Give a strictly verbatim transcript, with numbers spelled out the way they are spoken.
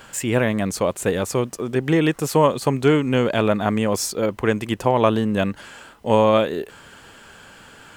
serien så att säga. Så det blir lite så som du nu, Ellen, är med oss på den digitala linjen. Och